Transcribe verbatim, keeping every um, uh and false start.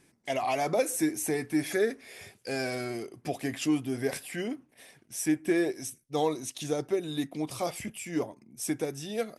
Alors à la base, c'est- ça a été fait euh, pour quelque chose de vertueux. C'était dans ce qu'ils appellent les contrats futurs, c'est-à-dire